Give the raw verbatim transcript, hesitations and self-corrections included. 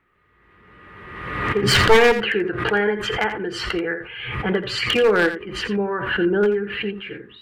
It spread through the planet's atmosphere and obscured its more familiar features.